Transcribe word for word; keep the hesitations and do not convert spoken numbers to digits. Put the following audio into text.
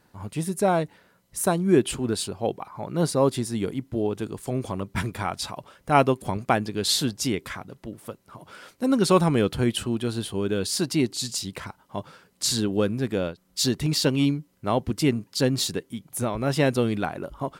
其实在三月初的时候吧，那时候其实有一波这个疯狂的办卡潮，大家都狂办这个世界卡的部分。那那个时候他们有推出就是所谓的世界知己卡，只闻这个只听声音然后不见真实的影子，那现在终于来了。